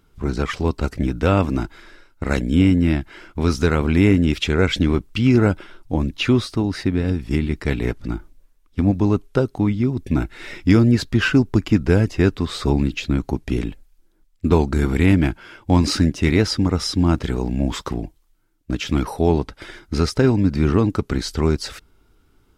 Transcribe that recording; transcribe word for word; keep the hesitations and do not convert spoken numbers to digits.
произошло так недавно, ранение, выздоровление вчерашнего пира, он чувствовал себя великолепно. Ему было так уютно, и он не спешил покидать эту солнечную купель. Долгое время он с интересом рассматривал Москву. Ночной холод заставил медвежонка пристроиться в